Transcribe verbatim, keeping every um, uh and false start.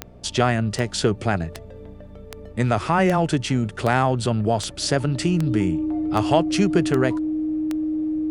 giant exoplanet. In the high-altitude clouds on WASP seventeen b, a hot Jupiter